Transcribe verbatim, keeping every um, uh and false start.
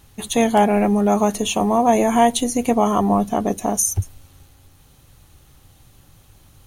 تاریخچه قرار ملاقات شما و یا هر چیزی که با هم مرتبط است.